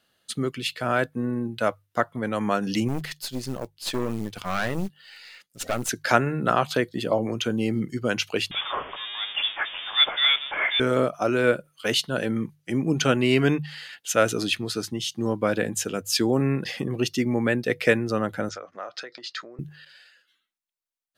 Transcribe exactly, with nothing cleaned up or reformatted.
Möglichkeiten. Da packen wir nochmal einen Link zu diesen Optionen mit rein. Das Ganze kann nachträglich auch im Unternehmen über entsprechend für alle Rechner im, im Unternehmen. Das heißt also, ich muss das nicht nur bei der Installation im richtigen Moment erkennen, sondern kann es auch nachträglich tun.